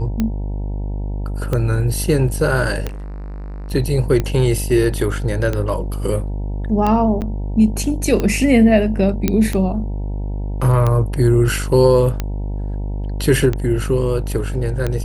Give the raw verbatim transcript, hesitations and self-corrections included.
可能现在最近会听一些九十年代的老歌。哇哦，你听九十年代的歌，比如说啊、比如说就是比如说九十年代那些。